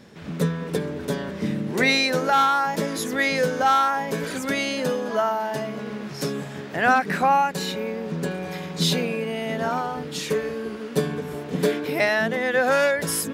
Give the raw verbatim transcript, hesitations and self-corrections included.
Realize, realize, realize, and I caught you cheating on truth, and it hurts me.